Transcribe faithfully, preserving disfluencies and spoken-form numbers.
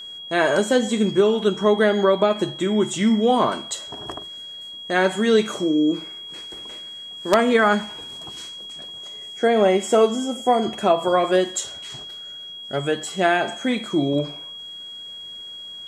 Uh, it says you can build and program a robot to do what you want. That's really cool. Right here on... So anyway, so this is the front cover of it. Of it. Yeah, it's pretty cool.